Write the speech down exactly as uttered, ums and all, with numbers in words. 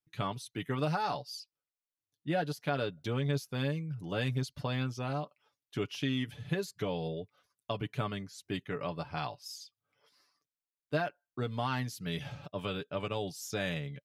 becomes Speaker of the House. Yeah, just kind of doing his thing, laying his plans out to achieve his goal of becoming Speaker of the House. That reminds me of, a, of an old saying.